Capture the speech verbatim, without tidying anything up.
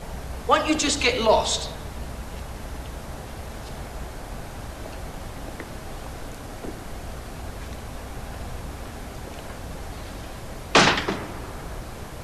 Why don't you just get lost?